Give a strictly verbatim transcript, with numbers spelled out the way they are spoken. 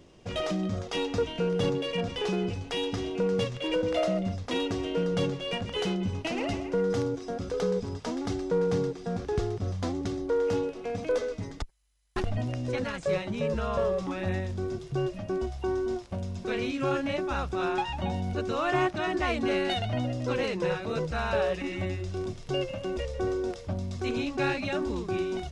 Tutura twendaine kuri na gutari tihingagia mugi